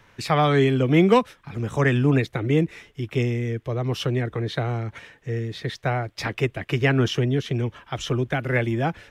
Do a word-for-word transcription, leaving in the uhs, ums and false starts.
el sábado y el domingo, a lo mejor el lunes también, y que podamos soñar con esa eh, sexta chaqueta, que ya no es sueño, sino absoluta realidad,